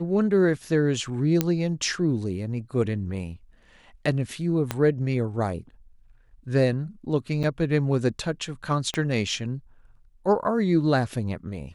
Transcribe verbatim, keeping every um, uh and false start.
I wonder if there is really and truly any good in me, and if you have read me aright. Then, looking up at him with a touch of consternation, or are you laughing at me?